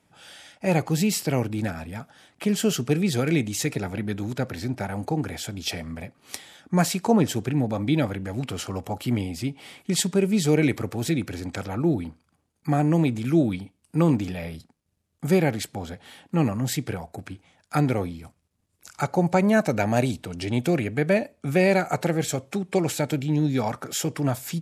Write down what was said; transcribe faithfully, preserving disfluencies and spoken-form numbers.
Era così straordinaria che il suo supervisore le disse che l'avrebbe dovuta presentare a un congresso a dicembre. Ma siccome il suo primo bambino avrebbe avuto solo pochi mesi, il supervisore le propose di presentarla a lui, ma a nome di lui, non di lei. Vera rispose: «No, no, non si preoccupi, andrò io». Accompagnata da marito, genitori e bebè, Vera attraversò tutto lo stato di New York sotto una fitta